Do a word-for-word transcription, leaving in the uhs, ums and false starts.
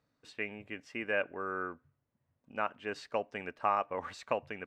you can see that we're not just sculpting the top, but we're sculpting the